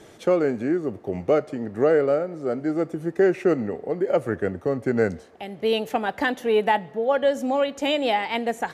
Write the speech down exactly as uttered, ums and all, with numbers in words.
challenges of combating drylands and desertification on the African continent. And being from a country that borders Mauritania and the Sahara